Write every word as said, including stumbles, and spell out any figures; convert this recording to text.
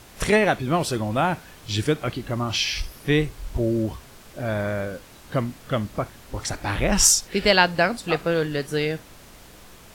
très rapidement au secondaire, j'ai fait, OK, comment je fais pour, euh, comme, comme, pas, pour que ça paraisse. T'étais là-dedans, tu voulais pas le dire.